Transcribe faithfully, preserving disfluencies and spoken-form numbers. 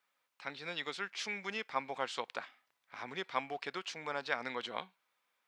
당신은 이것을 충분히 반복할 수 없다. 아무리 반복해도 충분하지 않은 거죠.